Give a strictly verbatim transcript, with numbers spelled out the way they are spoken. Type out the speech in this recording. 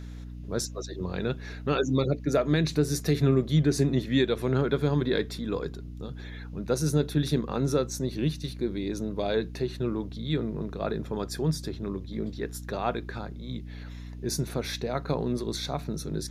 Weißt du, was ich meine? Ne, also man hat gesagt: „Mensch, das ist Technologie, das sind nicht wir, davon ha dafür haben wir die IT-Leute“, ne? Und das ist natürlich im Ansatz nicht richtig gewesen, weil Technologie und und grade Informationstechnologie und jetzt grade K I ist 'n Verstärker unseres Schaffens und es